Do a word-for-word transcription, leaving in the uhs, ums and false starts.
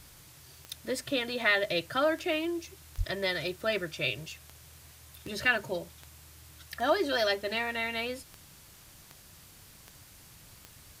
This candy had a color change and then a flavor change, which is kind of cool. I always really like the Nary Nary Nays.